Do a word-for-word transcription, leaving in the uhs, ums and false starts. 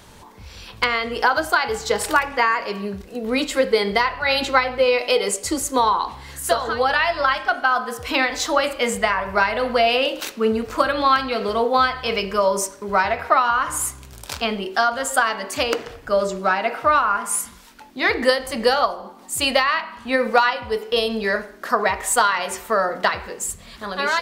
And the other side is just like that. If you reach within that range right there, it is too small. So what I like about this Parent Choice is that right away, when you put them on your little one, if it goes right across, and the other side of the tape goes right across, you're good to go. See that? You're right within your correct size for diapers. And let me